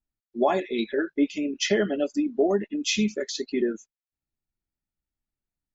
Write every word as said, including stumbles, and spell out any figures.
Whiteacre became chairman of the board and chief executive.